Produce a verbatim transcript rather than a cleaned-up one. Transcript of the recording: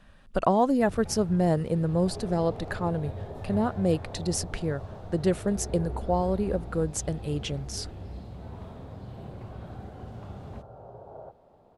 But all the efforts of men in the most developed economy cannot make to disappear the difference in the quality of goods and agents.